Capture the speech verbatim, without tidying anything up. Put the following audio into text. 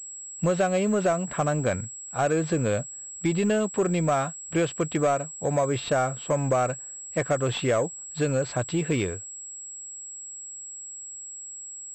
मोजाङै मोजां थानांगोन आरो जोङो बिदिनो पुर्निमा, बृहस्पतिबार, अमाबस्या, समबार, एकादशियाव जोङो साथि होयो।